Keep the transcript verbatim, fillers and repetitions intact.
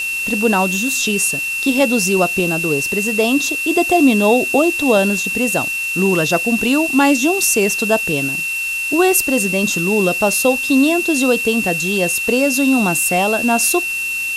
Tribunal de Justiça, que reduziu a pena do ex-presidente e determinou oito anos de prisão. Lula já cumpriu mais de um sexto da pena. O ex-presidente Lula passou quinhentos e oitenta dias preso em uma cela na Suprema